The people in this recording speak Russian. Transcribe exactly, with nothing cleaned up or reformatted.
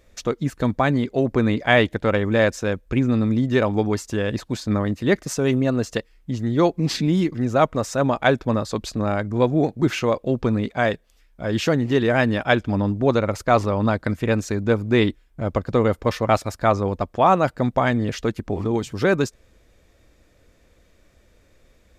что из компании OpenAI, которая является признанным лидером в области искусственного интеллекта современности, из нее ушли внезапно Сэма Альтмана, собственно, главу бывшего OpenAI. Еще недели ранее Альтман, он бодро рассказывал на конференции DevDay, про которую я в прошлый раз рассказывал, вот, о планах компании, что типа удалось уже достичь.